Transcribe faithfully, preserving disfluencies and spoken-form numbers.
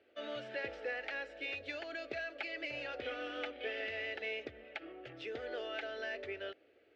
Who's texting asking you to come give me your company? You know I don't like being alone.